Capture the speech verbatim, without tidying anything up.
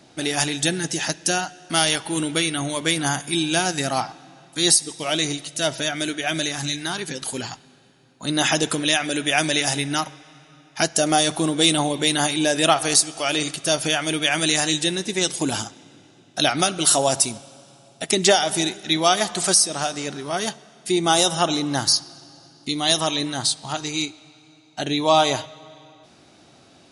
لأهل الجنة حتى ما يكون بينه وبينها إلا ذراع فيسبق عليه الكتاب فيعمل بعمل أهل النار فيدخلها، وإن أحدكم ليعمل بعمل أهل النار حتى ما يكون بينه وبينها إلا ذراع فيسبق عليه الكتاب فيعمل بعمل أهل الجنة فيدخلها. الأعمال بالخواتيم، لكن جاء في رواية تفسر هذه الرواية فيما يظهر للناس فيما يظهر للناس وهذه الرواية